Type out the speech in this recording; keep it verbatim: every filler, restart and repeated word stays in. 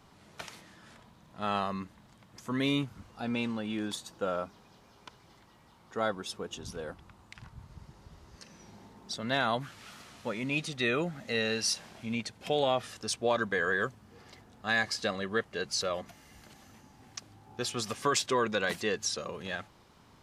Um, for me, I mainly used the driver switches there. So now, what you need to do is you need to pull off this water barrier. I accidentally ripped it, so this was the first door that I did, so yeah.